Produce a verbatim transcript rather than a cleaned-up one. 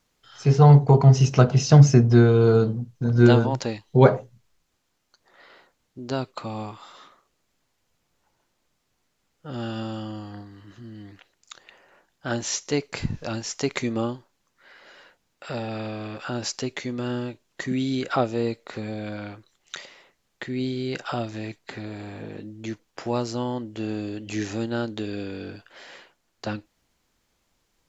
C'est ça en quoi consiste la question, c'est de, de... D'inventer. Ouais, D'accord. Euh, hmm. Un steak, un steak humain, euh, un steak humain cuit avec, euh, cuit avec euh, du poison de, du venin de d'un